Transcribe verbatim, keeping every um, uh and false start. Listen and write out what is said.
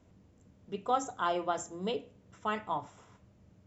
because I was made fun of